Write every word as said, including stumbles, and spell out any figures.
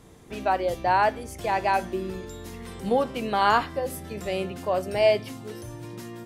Variedades, que é a Gabi Multimarcas, que vende cosméticos,